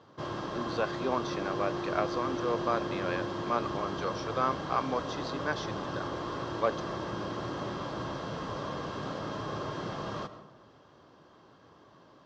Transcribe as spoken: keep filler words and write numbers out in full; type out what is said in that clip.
دوزخیان شنود که از آنجا برمی آید. من آنجا شدم اما چیزی نشنیدم و